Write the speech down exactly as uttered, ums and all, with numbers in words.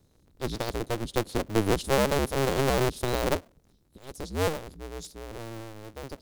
is het eigenlijk ook een stukje bewustwording van de inwoners van Leiden. Ja, het is heel erg bewustwording. Ik denk dat